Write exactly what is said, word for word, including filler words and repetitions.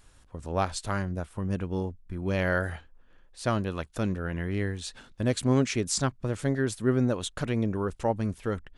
For the last time that formidable beware sounded like thunder in her ears. The next moment she had snapped with her fingers the ribbon that was cutting into her throbbing throat.